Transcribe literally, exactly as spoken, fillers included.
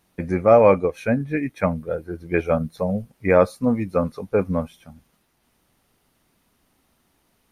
Znajdywała go wszędzie i ciągle, ze zwierzęcą, jasno widzącą pewnością.